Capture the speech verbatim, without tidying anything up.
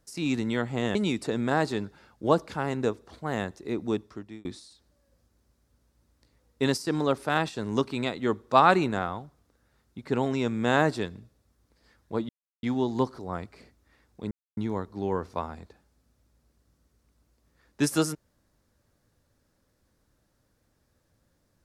seed in your hand. Continue to imagine what kind of plant it would produce. In a similar fashion, looking at your body now, you can only imagine what you will look like when you are glorified. This doesn't